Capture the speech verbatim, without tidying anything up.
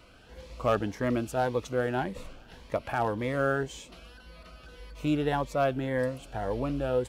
Carbon trim inside looks very nice. Got power mirrors, heated outside mirrors, power windows,